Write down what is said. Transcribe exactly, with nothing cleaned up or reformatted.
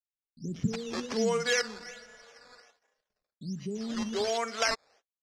Told them, don't like